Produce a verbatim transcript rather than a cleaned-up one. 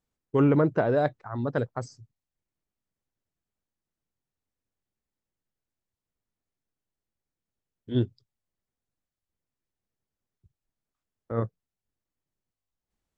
كل ما انت ادائك عامه اتحسن. امم. اه.